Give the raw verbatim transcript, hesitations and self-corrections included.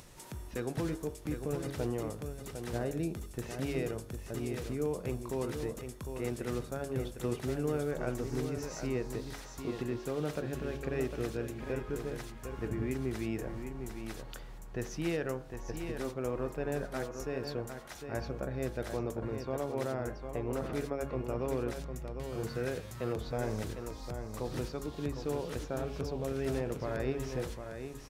Según publicó People en español, Kylie Tessiero admitió en corte que entre los años dos mil nueve al dos mil diecisiete utilizó una tarjeta de crédito del intérprete de Vivir mi vida. Tessiero explicó que logró tener acceso a esa tarjeta cuando comenzó a laborar en una firma de contadores con sede en Los Ángeles. Confesó que utilizó esa alta suma de dinero para irse